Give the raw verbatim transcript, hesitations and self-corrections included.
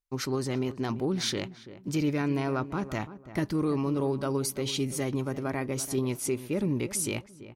Ушло заметно больше. Деревянная лопата, которую Мунро удалось тащить с заднего двора гостиницы в Фернбексе,